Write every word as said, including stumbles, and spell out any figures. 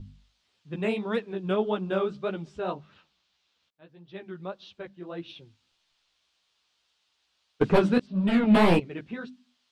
The name written that no one knows but himself has engendered much speculation. Because this new name, it appears